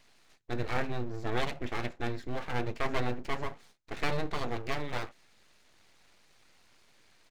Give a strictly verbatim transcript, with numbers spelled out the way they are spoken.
نادي الاهلي، نادي الزمالك، مش عارف نادي سموحه، نادي كذا نادي كذا. تخيل انت هتتجمع